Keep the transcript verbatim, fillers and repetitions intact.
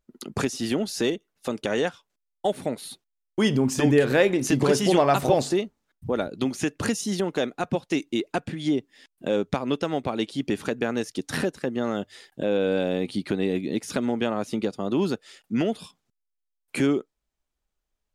précision, c'est fin de carrière en France. Oui, donc c'est donc, des règles qui correspondent à la France. Voilà, donc cette précision quand même apportée et appuyée euh, par, notamment par l'équipe et Fred Bernès qui est très très bien, euh, qui connaît extrêmement bien le Racing quatre-vingt-douze, montre que